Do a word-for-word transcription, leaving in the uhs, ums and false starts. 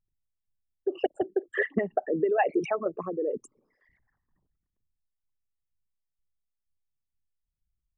دلوقتي الحكم بتاعها دلوقتي.